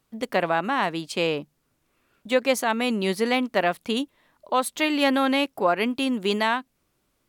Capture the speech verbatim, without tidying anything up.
રદ કરવામાં આવી છે. જો કે સામે ન્યૂઝીલેન્ડ તરફથી ઓસ્ટ્રેલિયનોને ક્વોરન્ટીન વિના